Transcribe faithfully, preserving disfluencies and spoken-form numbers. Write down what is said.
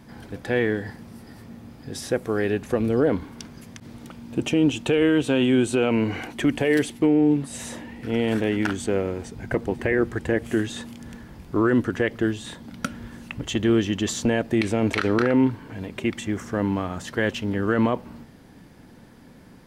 the tire is separated from the rim. To change the tires, I use um, two tire spoons, and I use uh, a couple tire protectors, rim protectors. What you do is you just snap these onto the rim, and it keeps you from uh, scratching your rim up.